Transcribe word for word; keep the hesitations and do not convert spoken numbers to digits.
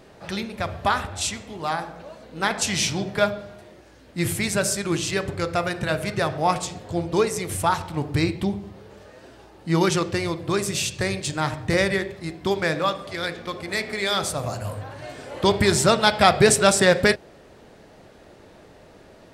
clínica particular na Tijuca e fiz a cirurgia porque eu estava entre a vida e a morte, com dois infartos no peito. E hoje eu tenho dois stents na artéria e tô melhor do que antes. Tô que nem criança, varão. Tô pisando na cabeça da serpente.